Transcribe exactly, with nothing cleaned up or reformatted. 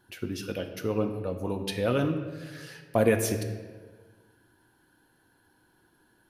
natürlich Redakteurin oder Volontärin bei der Z